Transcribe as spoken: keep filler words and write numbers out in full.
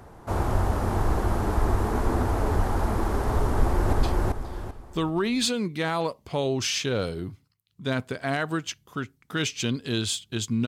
The reason Gallup polls show that the average Christian is, is